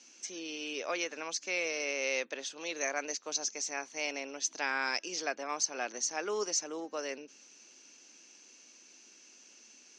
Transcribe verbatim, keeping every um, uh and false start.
Sí, oye, tenemos que presumir de grandes cosas que se hacen en nuestra isla. Te vamos a hablar de salud, de salud bucodental.